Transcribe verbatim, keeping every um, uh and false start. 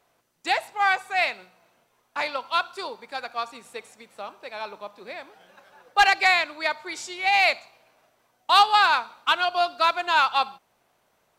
This person, I look up to, because of course he's six feet something, I gotta look up to him. But again, we appreciate our honorable governor of